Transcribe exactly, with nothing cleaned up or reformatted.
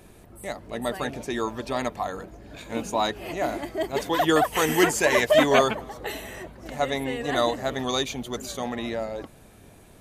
Yeah, like it's my friend like, can say you're a vagina pirate. And it's like, yeah, that's what your friend would say if you were having, you know, having relations with so many uh,